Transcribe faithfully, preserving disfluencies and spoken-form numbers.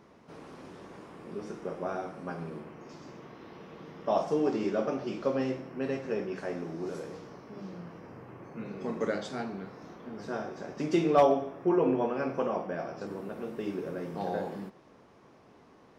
รู้สึกแบบว่ามันต่อสู้ดีแล้วบางทีก็ไม่ไม่ได้เคยมีใครรู้เลยคนโปรดักชันนะใช่ใช่จริงๆเราพูดรวมๆแล้วกันคนออกแบบอาจจะรวมนักดนตรีหรืออะไรอย่างเงี้ย